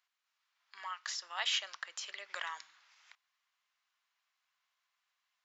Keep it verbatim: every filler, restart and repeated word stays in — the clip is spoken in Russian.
Макс Ващенко, Телеграм.